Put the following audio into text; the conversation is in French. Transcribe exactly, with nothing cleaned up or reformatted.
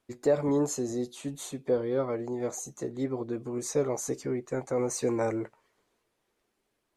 Il termine ses études supérieures à l'Université libre de Bruxelles en sécurité internationale.